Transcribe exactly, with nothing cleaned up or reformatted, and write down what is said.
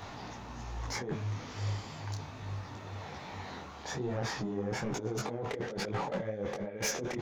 Sí. Sí, así es. Entonces como que pues el, eh, tener este tipo